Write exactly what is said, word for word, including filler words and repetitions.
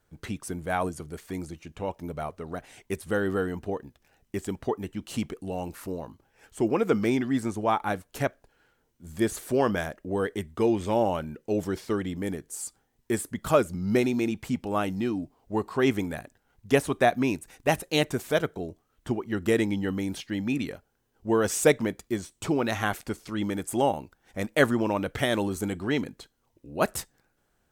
peaks and valleys of the things that you're talking about. The ra- It's very, very important. It's important that you keep it long form. So one of the main reasons why I've kept this format where it goes on over thirty minutes is because many, many people I knew were craving that. Guess what that means? That's antithetical to what you're getting in your mainstream media, where a segment is two and a half to three minutes long and everyone on the panel is in agreement. What?